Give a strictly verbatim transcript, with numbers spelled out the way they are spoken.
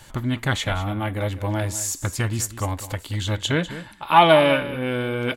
pewnie Kasia nagrać, bo ona jest specjalistką od takich rzeczy, ale,